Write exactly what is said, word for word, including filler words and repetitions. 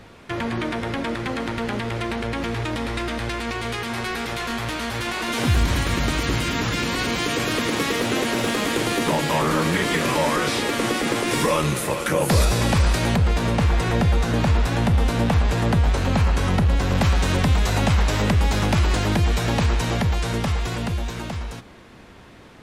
Run for cover.